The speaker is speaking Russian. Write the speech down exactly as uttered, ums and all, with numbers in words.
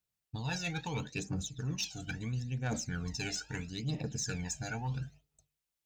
Малайзия готова к тесному сотрудничеству с другими делегациями в интересах проведения этой совместной работы.